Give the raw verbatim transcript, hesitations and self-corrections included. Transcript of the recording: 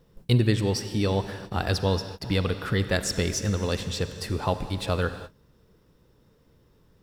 individuals heal, uh, as well as to be able to create that space in the relationship to help each other